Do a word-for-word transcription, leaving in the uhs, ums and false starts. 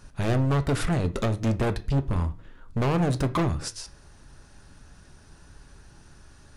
I am not afraid of the dead people, nor of the ghosts.